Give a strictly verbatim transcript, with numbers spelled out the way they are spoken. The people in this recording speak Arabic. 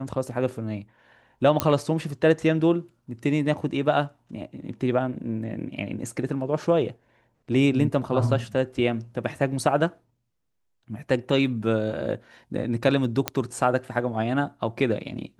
انت خلصت الحاجه الفلانيه. لو ما خلصتهمش في الثلاث ايام دول، نبتدي ناخد ايه بقى، يعني نبتدي بقى ن- يعني نسكليت الموضوع شويه. ليه اللي انت ما خلصتهاش في فاهم. ثلاث ايام؟ انت محتاج مساعده، محتاج طيب آه، نكلم الدكتور تساعدك في حاجه معينه او كده يعني.